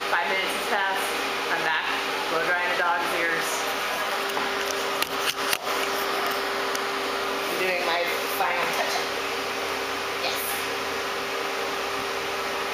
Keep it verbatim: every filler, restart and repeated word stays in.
Five minutes has passed. I'm back. Blow drying the dog's ears. I'm doing my final touch-up.